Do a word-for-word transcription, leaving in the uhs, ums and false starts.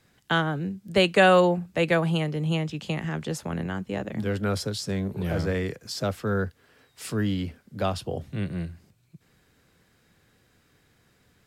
Um, they go they go hand in hand. You can't have just one and not the other. There's no such thing yeah. as a suffer-free gospel. Mm-mm.